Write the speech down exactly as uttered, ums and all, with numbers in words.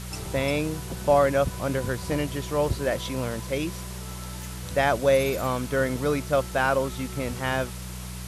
staying far enough under her synergist role so that she learns haste. That way, um, during really tough battles, you can have